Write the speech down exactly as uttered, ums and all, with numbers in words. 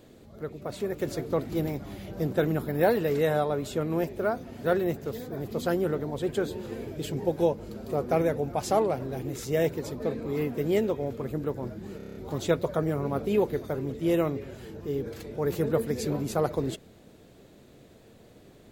Preocupaciones que el sector tiene en términos generales, la idea es dar la visión nuestra. En estos, en estos años lo que hemos hecho es, es un poco tratar de acompasar las, las necesidades que el sector pudiera ir teniendo, como por ejemplo con, con ciertos cambios normativos que permitieron, eh, por ejemplo, flexibilizar las condiciones.